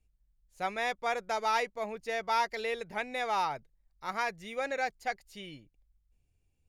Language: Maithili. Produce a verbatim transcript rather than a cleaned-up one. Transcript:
समय पर दवाइ पहुँचयबाक लेल धन्यवाद। अहाँ जीवन रक्षक छी।